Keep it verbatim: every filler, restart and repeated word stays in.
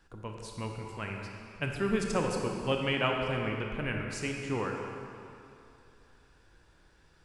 above the smoke and flames, and through his telescope Blood made out plainly the pennon of Saint George.